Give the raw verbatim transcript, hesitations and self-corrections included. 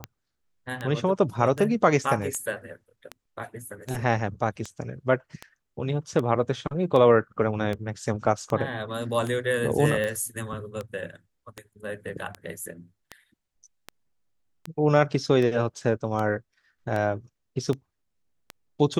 হ্যাঁ হ্যাঁ, উনি ও তো সম্ভবত বোধ ভারতের হয় কি পাকিস্তানের। পাকিস্তানের, ওটা পাকিস্তানের ছিল। হ্যাঁ হ্যাঁ, পাকিস্তানের, বাট উনি হচ্ছে ভারতের সঙ্গে কোলাবোরেট করে মনে হয় ম্যাক্সিমাম কাজ করেন। হ্যাঁ মানে বলিউডের তো যে ওনা- সিনেমাগুলোতে অনেক গুলাইতে গান গাইছেন। ওনার কিছু ওই যে হচ্ছে তোমার আহ, কিছু প্রচুর